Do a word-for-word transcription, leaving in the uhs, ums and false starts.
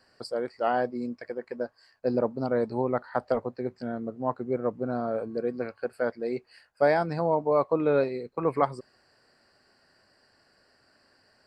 بس قالت لي: "عادي أنت كده، كده اللي ربنا رايده لك، حتى لو كنت جبت مجموع كبير ربنا اللي رايد لك الخير فهتلاقيه." فيعني هو بقى كل كُلّه في لحظة.